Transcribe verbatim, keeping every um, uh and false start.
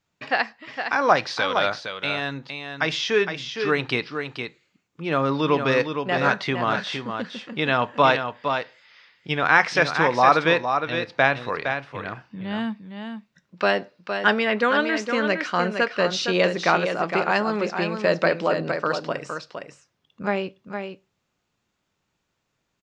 I like soda, I like soda, and and I should I should drink it, drink it, you know, a little you know, bit, a little never, bit, not too never. much, too much, you know, but you know, but you know, access you know, to access a lot of it, a lot of it, it's bad for you, bad for you, know? you know. Yeah, yeah. But but I mean, I don't I mean, understand, I don't the, understand concept the concept that she, as a goddess as a of the island, was being fed by blood in the first place. Right, right.